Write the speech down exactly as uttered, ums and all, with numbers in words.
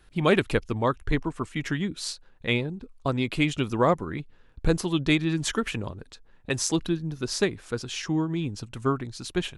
He might have kept the marked paper for future use, and, on the occasion of the robbery, penciled a dated inscription on it, and slipped it into the safe as a sure means of diverting suspicion.